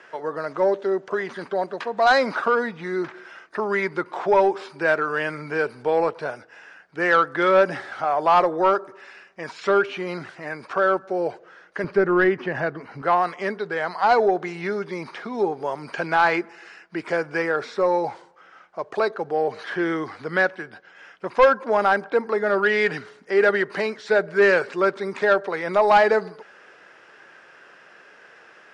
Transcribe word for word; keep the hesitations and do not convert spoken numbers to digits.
But we're going to go through priests and so on and so forth. But I encourage you to read the quotes that are in this bulletin. They are good. Uh, a lot of work and searching and prayerful consideration had gone into them. I will be using two of them tonight because they are so applicable to the message. The first one I'm simply going to read. A W Pink said this. Listen carefully. In the light of